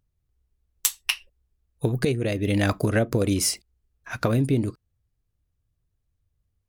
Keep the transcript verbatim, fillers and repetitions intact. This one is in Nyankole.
Obu Kaihura yabaire nakurra poliisi hakabaho empinduka